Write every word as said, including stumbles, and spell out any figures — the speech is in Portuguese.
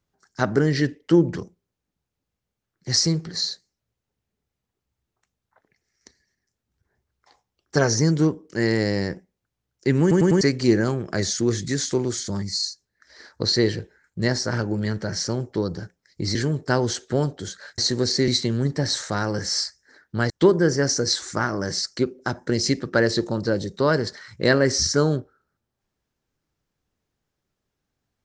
abrange tudo. É simples. Trazendo, é, e muitos seguirão as suas dissoluções. Ou seja, nessa argumentação toda, e se juntar os pontos, se você existem muitas falas, mas todas essas falas, que a princípio parecem contraditórias, elas são